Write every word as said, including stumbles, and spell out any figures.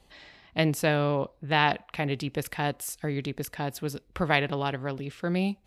And so that kind of deepest cuts or your deepest cuts was provided a lot of relief for me.